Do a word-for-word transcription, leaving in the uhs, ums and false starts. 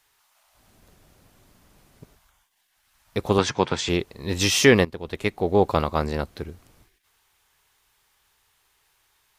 え、今年今年。でじゅっしゅうねんってことで結構豪華な感じになってる。